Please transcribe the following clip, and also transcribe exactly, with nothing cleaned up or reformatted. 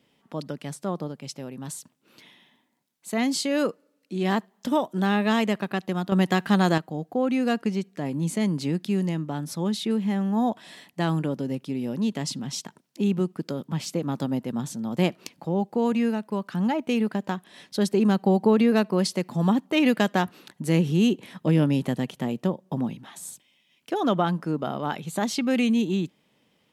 ポッドキャストをお届けしております。先週やっと長い間かかってまとめたカナダ高校留学実態にせんじゅうきゅうねん版総集編をダウンロードできるようにいたしました。ebook としてまとめてますので、高校留学を考えている方、そして今高校留学をして困っている方、ぜひお読みいただきたいと思います。今日のバンクーバーは久しぶりにいい